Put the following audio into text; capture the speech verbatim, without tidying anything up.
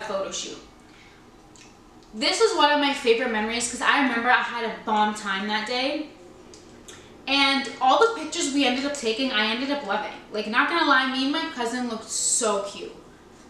photo shoot. This was one of my favorite memories because I remember I had a bomb time that day. And all the pictures we ended up taking, I ended up loving. Like, not gonna lie, me and my cousin looked so cute.